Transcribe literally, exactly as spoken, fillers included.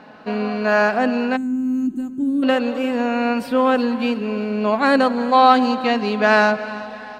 أن لن تقول الإنس والجن على الله كذبا